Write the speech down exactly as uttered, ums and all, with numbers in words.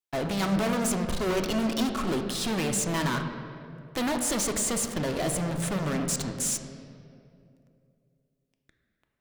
the umbrella was employed in an equally curious manner, though not so successfully as in the former instance.